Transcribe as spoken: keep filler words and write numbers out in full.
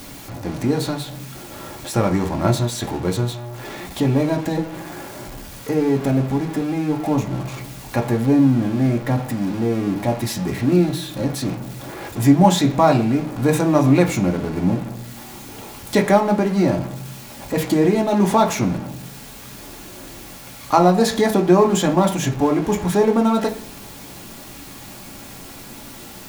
δελτία σας, στα ραδιόφωνά σας, στις εκπομπές σας και λέγατε ε, ταλαιπωρείται, λέει, ο κόσμος. Κατεβαίνουν, λέει, κάτι, λέει, κάτι συντεχνίες, έτσι. Δημόσιοι υπάλληλοι δεν θέλουν να δουλέψουν, ρε παιδί μου, και κάνουν απεργία. Ευκαιρία να λουφάξουν. Αλλά δεν σκέφτονται όλους εμάς τους υπόλοιπους που θέλουμε να μετα...